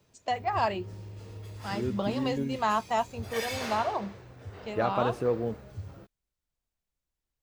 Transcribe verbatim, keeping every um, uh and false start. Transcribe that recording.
se pegarem. Mas Meu banho Deus. mesmo de mar até a cintura não dá, não. Porque Já lá... apareceu algum